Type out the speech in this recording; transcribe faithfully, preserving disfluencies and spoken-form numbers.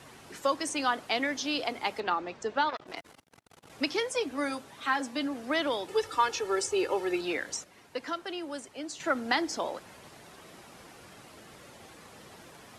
focusing on energy and economic development. McKinsey Group has been riddled with controversy over the years. The company was instrumental